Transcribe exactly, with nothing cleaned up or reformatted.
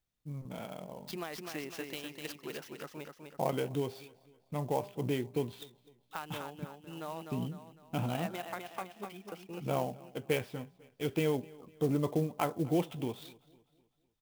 Não. Que mais que você, você tem frescura assim pra comer? Olha, doce. Não gosto, odeio todos. Ah, não, não, não, não, não, não. Uhum. É a minha parte favorita, assim. Não, é péssimo. Eu tenho problema com a, o gosto doce.